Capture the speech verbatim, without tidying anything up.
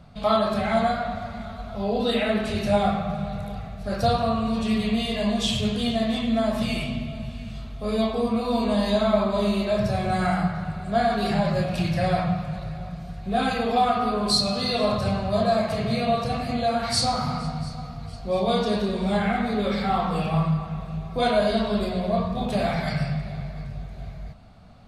قال تعالى: ووضع الكتاب فترى المجرمين مشفقين مما فيه ويقولون يا ويلتنا ما لهذا الكتاب لا يغادر صغيرة ولا كبيرة إلا أحصاها ووجدوا ما عملوا حاضرا ولا يظلم ربك أحدا.